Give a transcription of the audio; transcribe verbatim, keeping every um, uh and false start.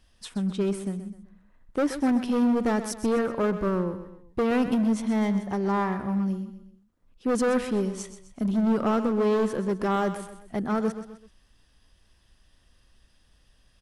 From Jason. This one came without spear or bow, bearing in his hands a lyre only. He was Orpheus, and he knew all the ways of the gods and all the